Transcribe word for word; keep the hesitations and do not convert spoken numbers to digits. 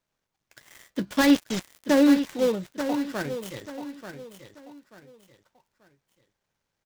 The place is so full of cockroaches.